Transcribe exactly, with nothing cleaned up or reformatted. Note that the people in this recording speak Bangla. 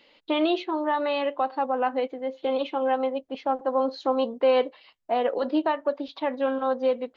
শ্রেণী সংগ্রামের কথা বলা হয়েছে, যে শ্রেণী সংগ্রামে যে কৃষক এবং শ্রমিকদের এর অধিকার প্রতিষ্ঠার জন্য যে